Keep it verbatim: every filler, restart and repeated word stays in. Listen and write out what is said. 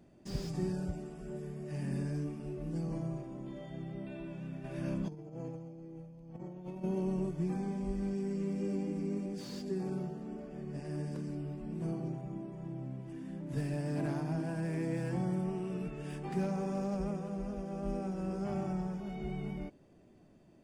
Still and know, oh, be still and know that I am God.